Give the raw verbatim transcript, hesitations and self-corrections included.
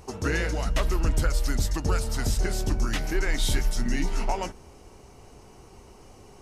bed. Other intestines, the rest is history. It ain't shit to me. All I'm